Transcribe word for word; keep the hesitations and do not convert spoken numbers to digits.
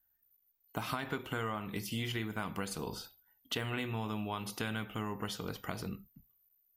The hypopleuron is usually without bristles; generally more than one sternopleural bristle is present.